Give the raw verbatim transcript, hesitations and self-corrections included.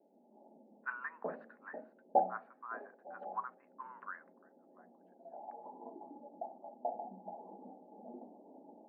The linguist list classifies it as one of the Umbrian group of languages.